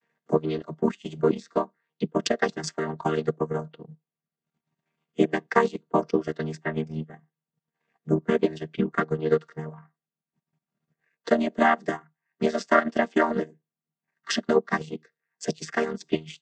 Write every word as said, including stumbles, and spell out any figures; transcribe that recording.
Powinien opuścić boisko i poczekać na swoją kolej do powrotu. Jednak Kazik poczuł, że to niesprawiedliwe. Był pewien, że piłka go nie dotknęła. To nieprawda, nie zostałem trafiony! Krzyknął Kazik, zaciskając pięść.